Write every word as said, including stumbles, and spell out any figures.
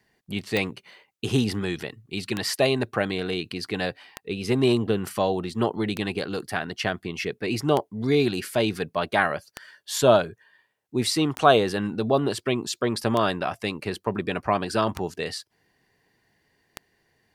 you'd think he's moving. He's going to stay in the Premier League. He's going to, he's in the England fold. He's not really going to get looked at in the Championship, but he's not really favoured by Gareth. So we've seen players, and the one that spring, springs to mind that I think has probably been a prime example of this,